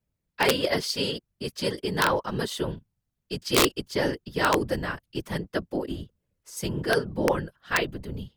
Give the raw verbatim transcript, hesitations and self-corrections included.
ꯑꯩ ꯑꯁꯤ ꯏꯆꯤꯜ ꯏꯅꯥꯎ ꯑꯃꯁꯨꯡ ꯏꯆꯦ ꯏꯆꯜ ꯌꯥꯎꯗꯅ ꯏꯊꯟꯇ ꯄꯣꯛꯏ, ꯁꯤꯡꯒꯜ ꯕꯣꯔꯟ ꯍꯥꯏꯕꯗꯨꯅꯤ꯫